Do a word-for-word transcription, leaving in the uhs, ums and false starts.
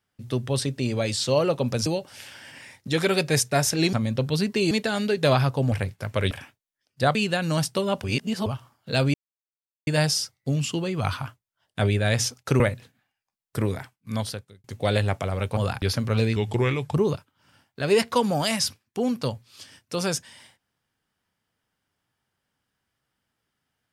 actitud positiva y solo con pensamiento, yo creo que te estás limitando positivo, limitando y te vas a como recta. Pero ya, ya la vida no es toda pues, la vida es un sube y baja. La vida es cruel, cruda. No sé cuál es la palabra cómoda. Yo siempre le digo cruel o cruda. La vida es como es, punto. Entonces,